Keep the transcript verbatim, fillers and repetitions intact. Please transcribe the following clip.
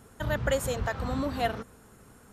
representa como mujer